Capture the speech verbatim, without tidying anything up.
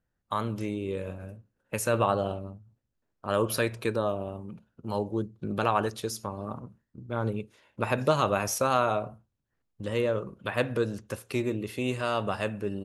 عندي آه، حساب على على ويب سايت كده موجود بلعب عليه تشيس مع، يعني بحبها، بحسها اللي هي، بحب التفكير اللي فيها، بحب